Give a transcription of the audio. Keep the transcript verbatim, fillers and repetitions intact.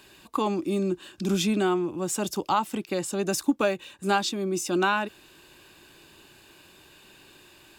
in družinam v srcu Afrike, seveda skupaj z našimi misijonarji.